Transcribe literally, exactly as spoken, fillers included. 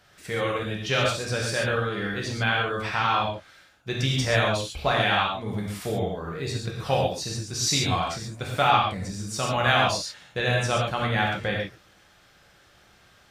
field, and it just, as I said earlier, is a matter of how the details play out moving forward. Is it the Colts? Is it the Seahawks? Is it the Falcons? Is it someone else that ends up coming after Baker?